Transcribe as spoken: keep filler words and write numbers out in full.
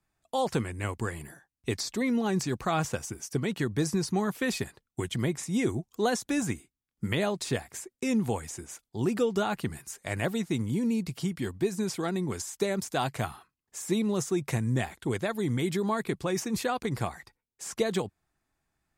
Ultimate no-brainer. It streamlines your processes to make your business more efficient, which makes you less busy. Mail checks, invoices, legal documents, and everything you need to keep your business running with Stamps dot com. Seamlessly connect with every major marketplace and shopping cart. Schedule